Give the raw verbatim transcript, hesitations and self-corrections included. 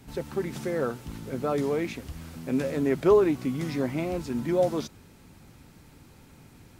It's a pretty fair evaluation. And the, and the ability to use your hands and do all those